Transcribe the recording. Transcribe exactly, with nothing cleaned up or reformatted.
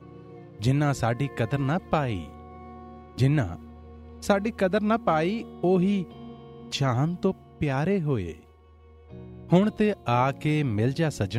ਜਿਨ੍ਹਾਂ ਸਾਡੀ ਕਦਰ ਨਾ ਪਾਈ। ਜਿਨ੍ਹਾਂ ਸਾਡੀ ਕਦਰ ਨਾ ਪਾਈ ਉਹੀ ਜਾਨ ਤੋਂ ਪਿਆਰੇ ਹੋਏ। ਹੁਣ ਤੇ ਆ ਕੇ ਮਿਲ ਜਾ ਸੱਜਣਾ,